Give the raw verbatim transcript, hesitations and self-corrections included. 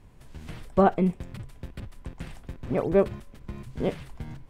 button. There we go. Yep.